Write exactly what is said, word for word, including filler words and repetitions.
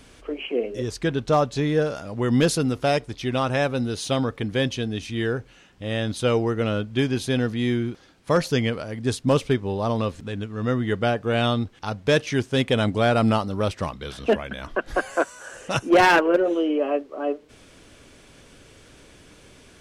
Appreciate it. It's good to talk to you. We're missing the fact that you're not having this summer convention this year, and so we're going to do this interview. First thing, I just most people, I don't know if they remember your background. I bet you're thinking, I'm glad I'm not in the restaurant business right now. Yeah, literally, I've, I've